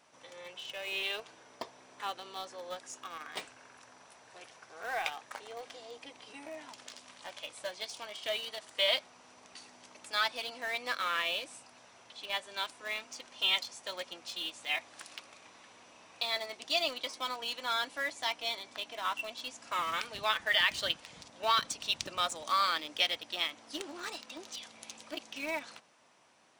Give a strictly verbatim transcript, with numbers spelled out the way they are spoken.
and show you how the muzzle looks on. Good girl. You okay? Good girl. Okay, so just want to show you the fit. It's not hitting her in the eyes. She has enough room to pant. She's still licking cheese there. And in the beginning, we just want to leave it on for a second and take it off when she's calm. We want her to actually want to keep the muzzle on and get it again. You want it, don't you? Good girl.